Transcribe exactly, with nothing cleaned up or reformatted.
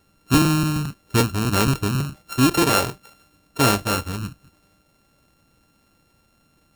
天庭南巡，提出了断坏天理。